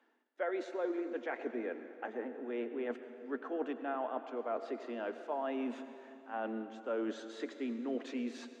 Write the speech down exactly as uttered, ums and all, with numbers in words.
Very slowly, the Jacobean. I think we, we have recorded now up to about sixteen oh five, and those sixteen noughties